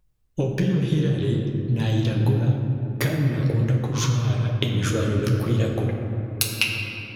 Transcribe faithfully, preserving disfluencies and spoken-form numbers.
Opiyo Hillary nayiragura kandi nakunda kujwara ebijwaro birikwiragura